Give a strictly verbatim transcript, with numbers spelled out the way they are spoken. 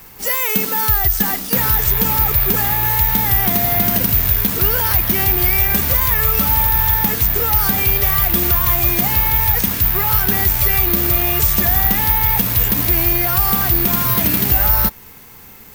Demons, I just won't quit. I can hear their words crying at my ears, promising me strength beyond my